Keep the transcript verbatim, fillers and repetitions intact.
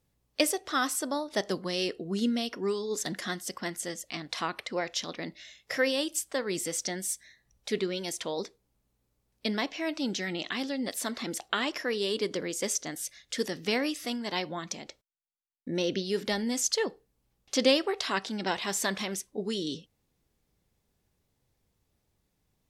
Is it possible that the way we make rules and consequences and talk to our children creates the resistance to doing as told? In my parenting journey, I learned that sometimes I created the resistance to the very thing that I wanted. Maybe you've done this too. Today we're talking about how sometimes we